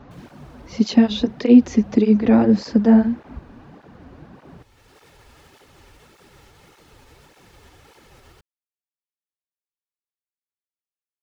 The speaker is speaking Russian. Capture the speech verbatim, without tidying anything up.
Сейчас же тридцать три градуса, да.